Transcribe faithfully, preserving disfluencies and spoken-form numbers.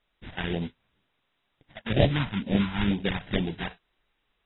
Um, there have been some injuries that have been